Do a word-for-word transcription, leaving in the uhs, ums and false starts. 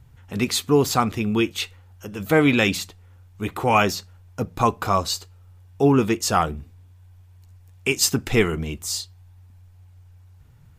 and explore something which, at the very least, requires a podcast all of its own. It's the pyramids.